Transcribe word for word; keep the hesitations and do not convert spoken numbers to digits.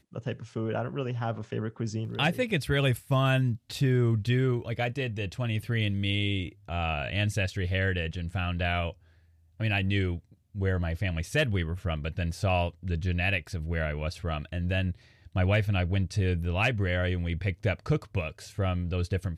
the type of food. I don't really have a favorite cuisine. Really. I think it's really fun to do. Like I did the twenty-three and me uh, Ancestry Heritage and found out, I mean, I knew where my family said we were from, but then saw the genetics of where I was from. And then my wife and I went to the library and we picked up cookbooks from those different